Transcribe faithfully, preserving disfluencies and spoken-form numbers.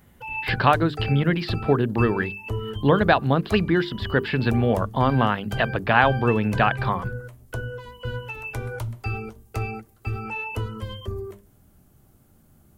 Chicago's community-supported brewery. Learn about monthly beer subscriptions and more online at beguile brewing dot com.